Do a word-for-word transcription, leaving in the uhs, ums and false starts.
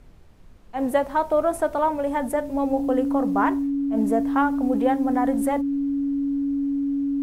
M Z H turun setelah melihat Z memukuli korban. M Z H kemudian menarik Z